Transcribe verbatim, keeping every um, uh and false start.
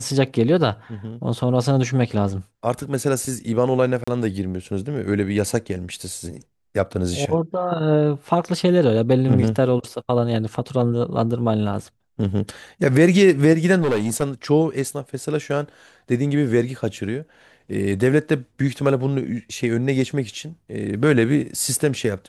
sıcak geliyor da Hı hı. o sonrasını düşünmek lazım. Artık mesela siz IBAN olayına falan da girmiyorsunuz değil mi? Öyle bir yasak gelmişti sizin yaptığınız işe. Orada e, farklı şeyler öyle. Belli bir Hı hı. miktar olursa falan yani faturalandırman lazım. Hı hı. Ya vergi vergiden dolayı insan çoğu esnaf mesela şu an dediğin gibi vergi kaçırıyor. Ee, devlet de büyük ihtimalle bunun ü- şey önüne geçmek için e, böyle bir sistem şey yaptı.